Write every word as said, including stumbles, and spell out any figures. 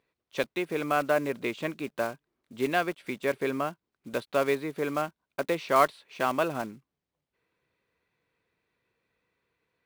ਛੱਤੀ ਫਿਲਮਾਂ ਦਾ ਨਿਰਦੇਸ਼ਨ ਕੀਤਾ, ਜਿਨ੍ਹਾਂ ਵਿੱਚ ਫੀਚਰ ਫਿਲਮਾਂ, ਦਸਤਾਵੇਜ਼ੀ ਫਿਲਮਾਂ ਅਤੇ ਸ਼ਾਰਟਸ ਸ਼ਾਮਲ ਹਨ।